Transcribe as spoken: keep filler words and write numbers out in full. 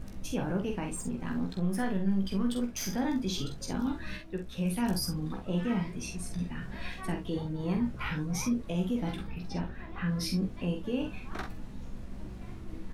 여러 개가 있습니다. 뭐 동사로는 기본적으로 주다라는 뜻이 있죠. 그리고 개사로서는 뭐 에게라는 뜻이 있습니다. 자, 게임이엔 당신에게가 좋겠죠. 당신에게